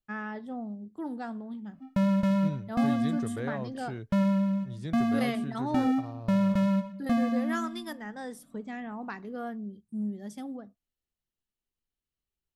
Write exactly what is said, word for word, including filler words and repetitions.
啊这种各种各样的东西嘛。嗯，然后已经准备要去，已经准备要去，对，然后、就是啊、对对对，让那个男的回家，然后把这个女女的先吻。